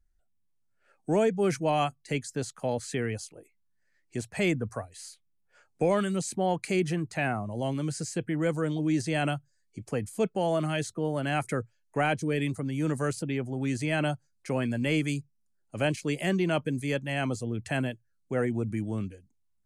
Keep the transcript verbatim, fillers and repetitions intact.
Roy Bourgeois takes this call seriously. He has paid the price. Born in a small Cajun town along the Mississippi River in Louisiana, he played football in high school and after graduating from the University of Louisiana, joined the Navy, eventually ending up in Vietnam as a lieutenant where he would be wounded.